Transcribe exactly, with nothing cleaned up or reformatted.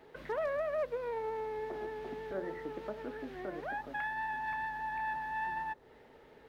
Что решите? Послушай, что ли такое?